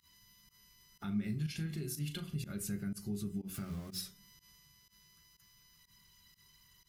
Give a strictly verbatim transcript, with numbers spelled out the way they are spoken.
Am Ende stellte es sich doch nicht als der ganz große Wurf heraus.